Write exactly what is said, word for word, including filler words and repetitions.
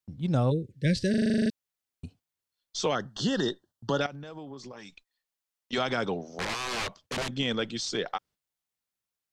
You know, that's that. So I get it, but I never was like, yo, I gotta go rob. Again, like you said, I